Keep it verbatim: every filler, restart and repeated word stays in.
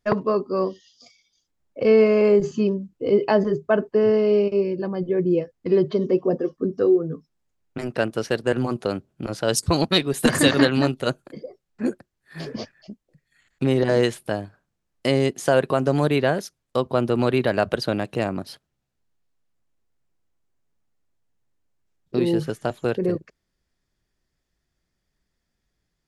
un poco. Eh, sí, eh, haces parte de la mayoría, el ochenta y cuatro punto uno. Me encanta ser del montón. No sabes cómo me gusta ser del montón. Mira esta. Eh, saber cuándo morirás o cuándo morirá la persona que amas. Uy, eso Uf, está creo fuerte. que